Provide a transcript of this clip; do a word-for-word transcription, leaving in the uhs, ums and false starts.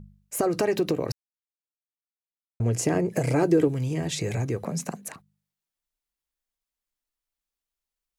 Salutare tuturor! Mulți ani, Radio România și Radio Constanța!